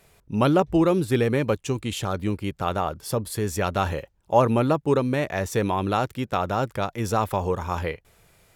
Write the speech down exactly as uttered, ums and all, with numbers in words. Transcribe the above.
ملپّورم ضلع میں بچوں کی شادیوں کی تعداد سب سے زیادہ ہے اور ملپّورم میں ایسے معاملات کی تعداد کا اضافہ ہو رہا ہے۔